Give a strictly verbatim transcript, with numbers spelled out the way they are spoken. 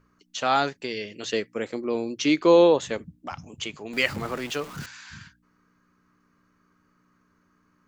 chat que, no sé, por ejemplo, un chico, o sea, bah, un chico, un viejo, mejor dicho,